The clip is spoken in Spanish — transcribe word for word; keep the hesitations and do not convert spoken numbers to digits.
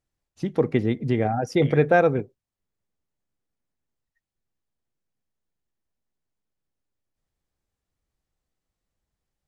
Sí, porque lle- llegaba siempre tarde.